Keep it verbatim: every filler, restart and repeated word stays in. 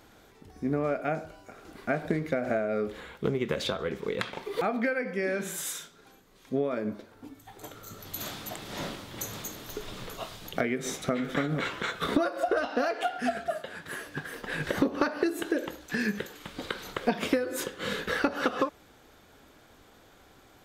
You know what? I I think I have. Let me get that shot ready for you. I'm gonna guess one. I guess it's time to find out. What the heck? Why is it? I can't.